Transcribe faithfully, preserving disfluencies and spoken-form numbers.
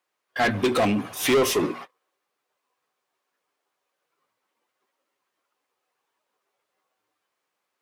had become fearful.